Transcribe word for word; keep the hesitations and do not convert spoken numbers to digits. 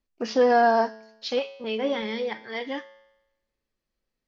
不是谁哪个演员演的来着？